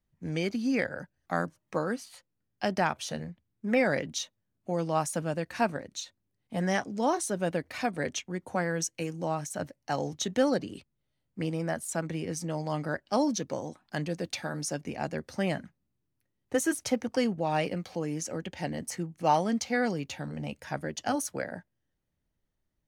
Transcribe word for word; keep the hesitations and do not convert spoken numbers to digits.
mid-year are birth, adoption, marriage, or loss of other coverage. And that loss of other coverage requires a loss of eligibility, meaning that somebody is no longer eligible under the terms of the other plan. This is typically why employees or dependents who voluntarily terminate coverage elsewhere